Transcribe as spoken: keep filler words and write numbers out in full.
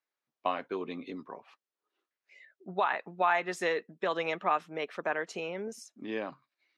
by building improv. Why? Why does it building improv make for better teams? Yeah.